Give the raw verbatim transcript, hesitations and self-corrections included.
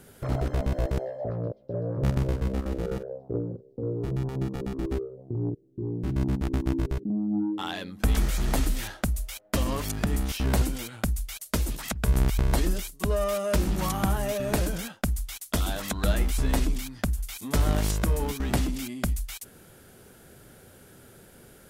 I'm painting a picture with blood and wire. I'm writing my story.